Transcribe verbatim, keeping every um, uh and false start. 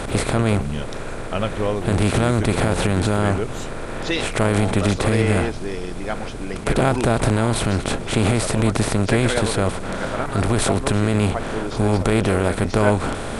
He's coming. And he clung to Catherine's arm, striving to detain her. But at that announcement, she hastily disengaged herself and whistled to Minnie, who obeyed her like a dog.